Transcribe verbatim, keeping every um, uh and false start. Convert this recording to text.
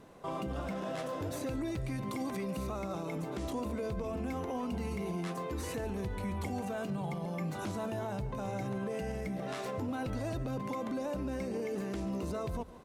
Celui qui trouve une femme trouve le bonheur, on dit. Celle qui trouve un homme n'a jamais à parler. Malgré mes problèmes, nous avons